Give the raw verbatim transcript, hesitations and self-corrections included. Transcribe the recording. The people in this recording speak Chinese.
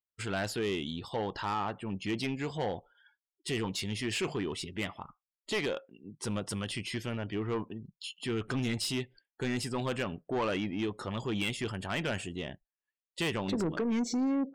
十来岁以后他这种绝经之后，这种情绪是会有些变化。这个怎么怎么去区分呢？比如说就是更年期更年期综合症过了有可能会延续很长一段时间，这种这个更年期